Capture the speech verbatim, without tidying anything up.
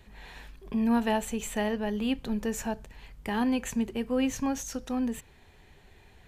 Nur wer sich selber liebt, und das hat gar nichts mit Egoismus zu tun, das